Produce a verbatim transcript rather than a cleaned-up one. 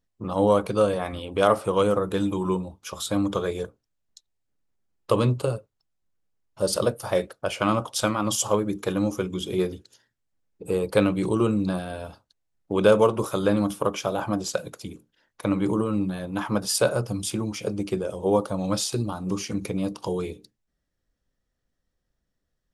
ان هو كده يعني بيعرف يغير جلده ولونه، شخصية متغيرة. طب انت، هسألك في حاجة عشان انا كنت سامع ناس صحابي بيتكلموا في الجزئية دي. إيه، كانوا بيقولوا ان آه، وده برضو خلاني ما اتفرجش على احمد السقا كتير. كانوا بيقولوا ان ان احمد السقا تمثيله مش قد كده، او هو كممثل ما عندوش امكانيات قوية.